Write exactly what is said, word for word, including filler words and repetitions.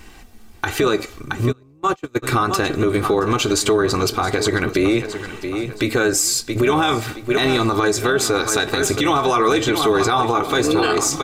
I feel like I feel much of the content moving forward, much of the stories on this podcast are going to be because we don't have any on the vice versa side of things. Like, you don't have a lot of relationship stories. I don't have a lot of fight stories.